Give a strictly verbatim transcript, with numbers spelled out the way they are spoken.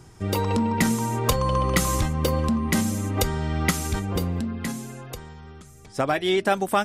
สวัสดีท่านผู้ฟัง